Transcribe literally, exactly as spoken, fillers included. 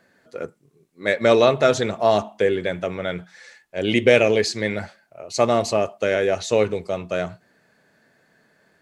Me, me ollaan täysin aatteellinen tämmöinen liberalismin sanansaattaja ja soihdunkantaja.